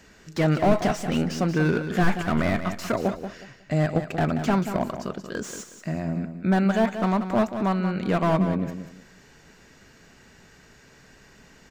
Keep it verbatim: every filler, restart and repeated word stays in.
vilken avkastning som du räknar med att få eh, och även kan få naturligtvis. Eh, men räknar man på att man gör av med